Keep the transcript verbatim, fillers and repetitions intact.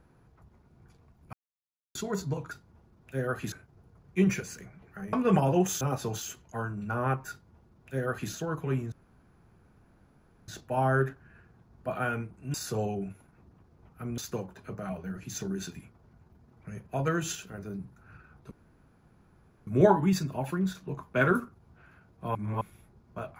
source book there, he's interesting, right? Some of the models are not there historically inspired, but I'm so I'm stoked about their historicity. Right? Others, are the, the more recent offerings look better, um, but